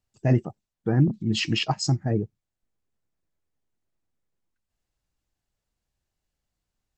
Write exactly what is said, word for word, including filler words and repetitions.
مختلفه، فاهم؟ مش مش احسن حاجه.